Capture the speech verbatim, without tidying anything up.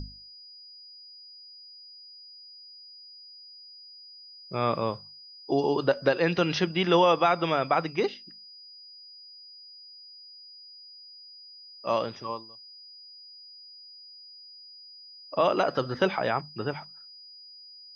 اه اه. وده ده الانترنشيب دي اللي هو بعد ما بعد الجيش. اه ان شاء الله. اه لا طب ده تلحق يا عم، ده تلحق.